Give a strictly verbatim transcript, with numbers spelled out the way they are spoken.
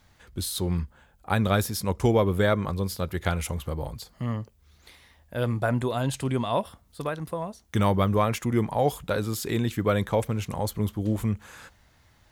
bis zum einunddreißigsten Oktober bewerben, ansonsten habt ihr keine Chance mehr bei uns. Hm. Ähm, beim dualen Studium auch, soweit im Voraus? Genau, beim dualen Studium auch. Da ist es ähnlich wie bei den kaufmännischen Ausbildungsberufen.